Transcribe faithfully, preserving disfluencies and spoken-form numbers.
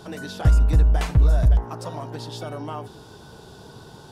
Niggas shice and get it back in blood. I told my bitch to shut her mouth.